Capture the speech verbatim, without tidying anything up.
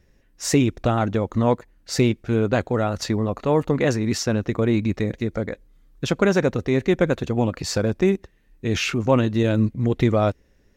szép tárgyaknak, szép dekorációnak tartunk, ezért is szeretik a régi térképeket. És akkor ezeket a térképeket, hogyha valaki szereti, és van egy ilyen motivált